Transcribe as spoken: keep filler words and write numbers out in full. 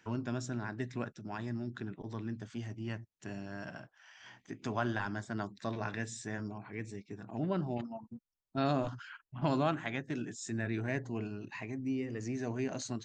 لو انت مثلا عديت لوقت معين ممكن الاوضه اللي انت فيها ديت آه، تولع مثلا او تطلع غاز سام او حاجات زي كده. عموما هو الموضوع- اه موضوع الحاجات ال- السيناريوهات والحاجات دي لذيذه، وهي اصلا